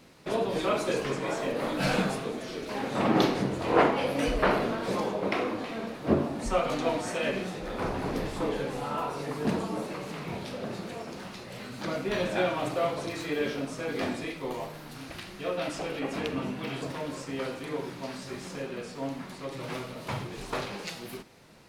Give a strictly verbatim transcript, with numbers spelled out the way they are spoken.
Sākam domu sēdi. Par dienas ciemās telpas izīrēšanu Sergejam Zīkovam. Jautājums skatīts Ietmaņu budžets komisijā, dzīvokļu komisijas sēdēs un sociālajā